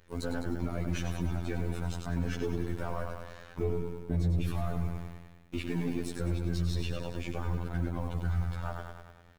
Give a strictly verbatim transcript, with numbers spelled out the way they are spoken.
Unser seinen Eigenschaften hat ja nur fast eine Stunde gedauert. Nun, wenn Sie mich fragen, ich bin mir jetzt gar nicht mehr so sicher, ob ich überhaupt eine Auto gehabt habe.